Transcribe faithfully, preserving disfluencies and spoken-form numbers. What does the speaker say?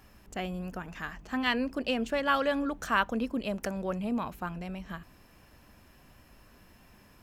ใจเย็นก่อนค่ะถ้างั้นคุณเอมช่วยเล่าเรื่องลูกค้าคนที่คุณเอมกังวลให้หมอฟังได้ไหมคะ